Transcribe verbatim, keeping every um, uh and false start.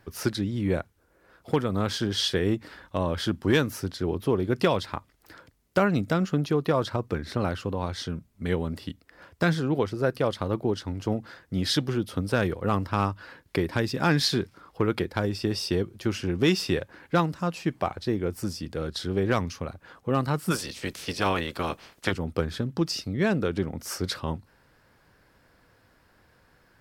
辞职意愿，或者呢是谁呃是不愿辞职，我做了一个调查。当然你单纯就调查本身来说的话是没有问题，但是如果是在调查的过程中，你是不是存在有让他给他一些暗示，或者给他一些胁就是威胁，让他去把这个自己的职位让出来，或让他自己去提交一个这种本身不情愿的这种辞呈。